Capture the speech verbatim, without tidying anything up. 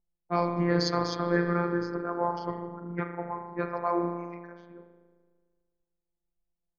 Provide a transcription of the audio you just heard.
El dia se celebra des de llavors en harmonia com el dia de la unificació.